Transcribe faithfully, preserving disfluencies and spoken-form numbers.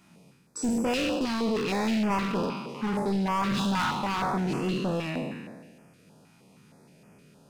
To save fuel, the airing rocket has been launched not far from the equator.